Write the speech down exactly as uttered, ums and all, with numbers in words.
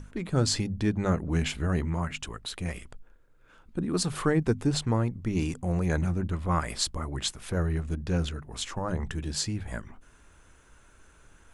because he did not wish very much to escape. But he was afraid that this might be only another device by which the fairy of the desert was trying to deceive him.